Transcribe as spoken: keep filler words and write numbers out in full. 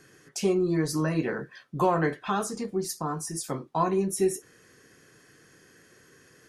ten years later, garnered positive responses from audiences